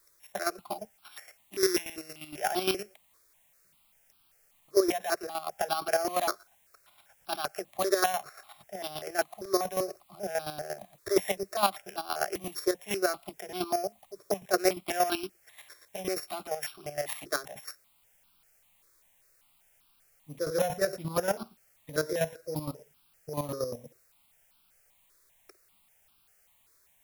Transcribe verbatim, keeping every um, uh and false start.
Franco y a él voy a dar la palabra ahora para que pueda eh, en algún modo eh, presentar la iniciativa que tenemos conjuntamente hoy en estas dos universidades. Muchas gracias, Simona. Gracias por, por